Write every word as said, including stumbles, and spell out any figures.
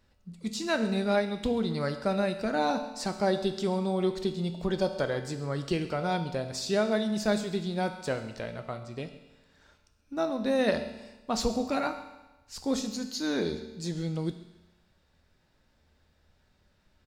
内なる願いの通りにはいかないから、社会的能力的にこれだったら自分はいけるかなみたいな仕上がりに最終的になっちゃうみたいな感じで、なので、まあ、そこから少しずつ自分の